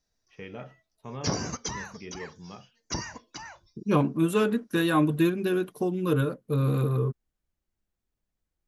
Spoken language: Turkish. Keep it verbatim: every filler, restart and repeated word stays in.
şeyler. Sana nasıl geliyor bunlar? Hocam özellikle yani bu derin devlet konuları e,